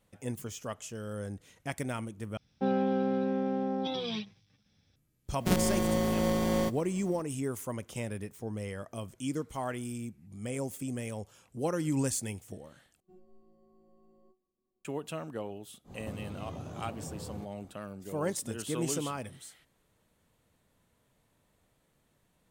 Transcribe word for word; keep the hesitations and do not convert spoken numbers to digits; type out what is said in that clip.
infrastructure and economic development, public safety. What do you want to hear from a candidate for mayor of either party, male, female? What are you listening for? Short-term goals and then obviously some long-term goals. For instance, give me some items.